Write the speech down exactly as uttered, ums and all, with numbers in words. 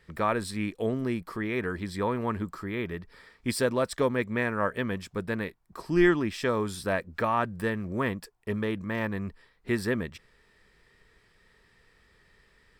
God is the only creator. He's the only one who created. He said, let's go make man in our image, but then it clearly shows that God then went and made man in his image.